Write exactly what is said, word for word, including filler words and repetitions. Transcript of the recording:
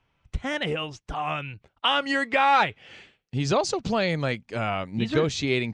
Tannehill's done. I'm your guy. He's also playing like uh, negotiating